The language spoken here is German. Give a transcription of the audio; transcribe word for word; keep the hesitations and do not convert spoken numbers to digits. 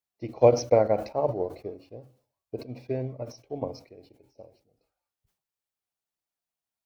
Die Kreuzberger Taborkirche wird im Film als Thomaskirche bezeichnet.